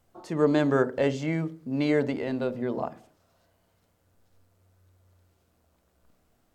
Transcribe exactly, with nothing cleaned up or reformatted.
to remember as you near the end of your life.